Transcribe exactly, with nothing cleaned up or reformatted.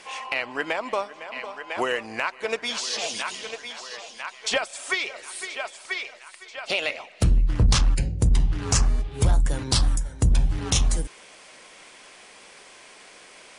And remember, we're not gonna be shady. Just fierce. Just fierce. Hey, Leo. Welcome to